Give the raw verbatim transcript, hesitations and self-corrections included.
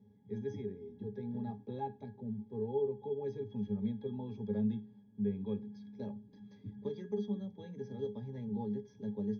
Es decir, eh, yo tengo una plata, compro oro. ¿Cómo es el funcionamiento, el modus operandi de Engoldex? Claro. Cualquier persona puede ingresar a la página de Engoldex, la cual está